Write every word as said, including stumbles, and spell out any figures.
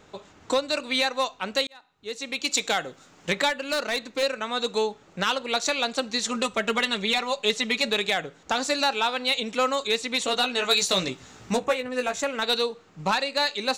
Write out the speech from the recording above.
కొందరు వీఆర్ఓ అంతయ్య ఏసీబీకి చిక్కాడు. రికార్డుల్లో రైతు పేరు నమోదుకు నాలుగు లక్షల లంచం తీసుకుంటూ పట్టుబడిన వీఆర్ఓ ఏసీబీకి దొరికాడు. తహసీల్దార్ లావణ్య ఇంట్లోనూ ఏసీబీ సోదాలు నిర్వహిస్తోంది. ముప్పై ఎనిమిది లక్షల నగదు, భారీగా ఇళ్ల